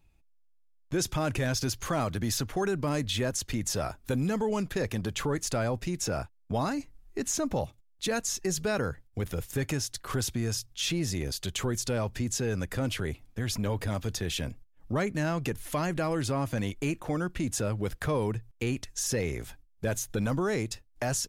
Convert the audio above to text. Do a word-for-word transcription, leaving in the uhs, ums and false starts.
This podcast is proud to be supported by Jets Pizza, the number one pick in Detroit-style pizza. Why? It's simple. Jets is better. With the thickest, crispiest, cheesiest Detroit-style pizza in the country, there's no competition. Right now, get five dollars off any eight-corner pizza with code eight save. That's the number eight, S